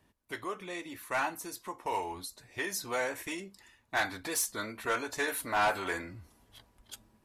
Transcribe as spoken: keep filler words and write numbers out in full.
The good lady Frances proposed his wealthy and distant relative Madeline.